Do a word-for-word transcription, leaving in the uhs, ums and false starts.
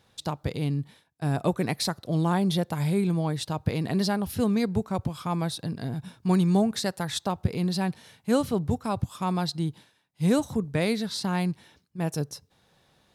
stappen in. Uh, ook een Exact Online zet daar hele mooie stappen in. En er zijn nog veel meer boekhoudprogramma's. Een, uh, Money Monk zet daar stappen in. Er zijn heel veel boekhoudprogramma's die heel goed bezig zijn met het